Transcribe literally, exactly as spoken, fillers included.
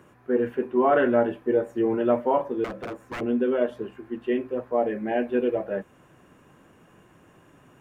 Per effettuare la respirazione, la forza della trazione deve essere sufficiente a far emergere la testa.